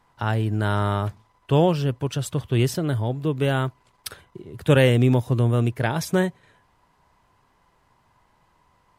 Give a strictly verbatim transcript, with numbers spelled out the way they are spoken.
aj na to, že počas tohto jesenného obdobia, ktoré je mimochodom veľmi krásne,